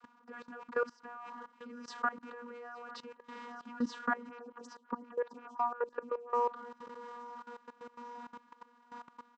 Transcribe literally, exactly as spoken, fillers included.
There's no ghost now. He was frightened of reality. He was frightened of the splendors and horrors of the world.